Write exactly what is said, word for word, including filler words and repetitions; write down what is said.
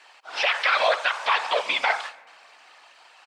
Se acabó esta pantomima.